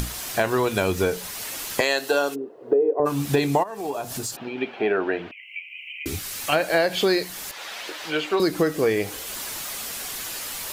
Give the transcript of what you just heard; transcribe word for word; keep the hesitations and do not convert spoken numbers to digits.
Everyone knows it. And um, they are they marvel at this communicator ring. I actually, just really quickly,